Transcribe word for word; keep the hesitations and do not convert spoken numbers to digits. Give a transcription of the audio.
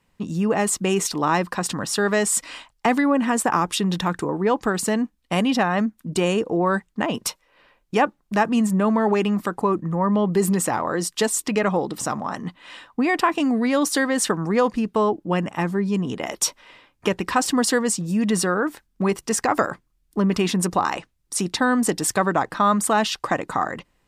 U S-based live customer service. Everyone has the option to talk to a real person anytime, day or night. Yep, that means no more waiting for, quote, normal business hours just to get a hold of someone. We are talking real service from real people whenever you need it. Get the customer service you deserve with Discover. Limitations apply. See terms at discover.com slash credit card.